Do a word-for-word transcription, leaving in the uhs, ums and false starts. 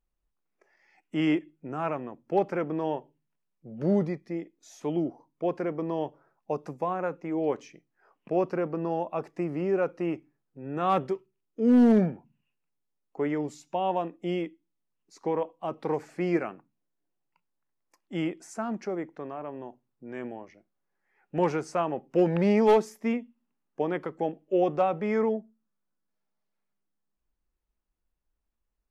I naravno, potrebno buditi sluh, potrebno otvarati oči, potrebno aktivirati nad um koji je uspavan i skoro atrofiran. I sam čovjek to naravno ne može. Može samo po milosti, po nekakvom odabiru,